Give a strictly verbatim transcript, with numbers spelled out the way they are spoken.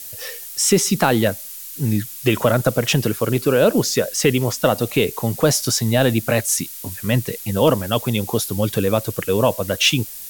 Se si taglia del quaranta per cento le forniture della Russia, si è dimostrato che con questo segnale di prezzi ovviamente enorme, no? Quindi un costo molto elevato per l'Europa, da cinque